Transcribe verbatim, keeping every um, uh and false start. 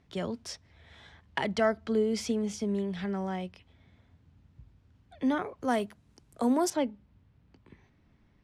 guilt. A dark blue seems to mean kind of like, not like, almost like